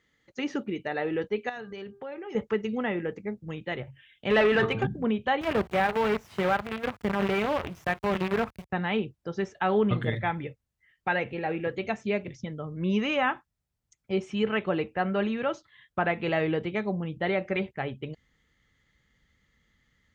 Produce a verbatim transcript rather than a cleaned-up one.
Estoy suscrita a la biblioteca del pueblo y después tengo una biblioteca comunitaria. En la biblioteca comunitaria lo que hago es llevar libros que no leo y saco libros que están ahí. Entonces hago un okay. intercambio para que la biblioteca siga creciendo. Mi idea es ir recolectando libros para que la biblioteca comunitaria crezca y tenga